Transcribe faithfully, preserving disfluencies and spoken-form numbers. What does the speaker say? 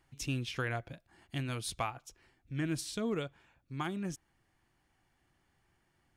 eighteen straight up in those spots. Minnesota minus